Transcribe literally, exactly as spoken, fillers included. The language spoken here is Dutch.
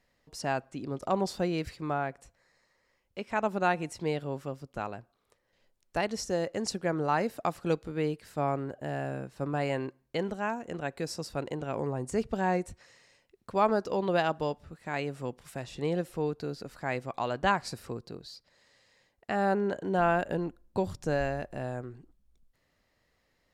zet die iemand anders van je heeft gemaakt. Ik ga daar vandaag iets meer over vertellen. Tijdens de Instagram Live afgelopen week van, uh, van mij en Indra, Indra Kusters van Indra Online Zichtbaarheid, kwam het onderwerp op, ga je voor professionele foto's of ga je voor alledaagse foto's? En na een korte, um,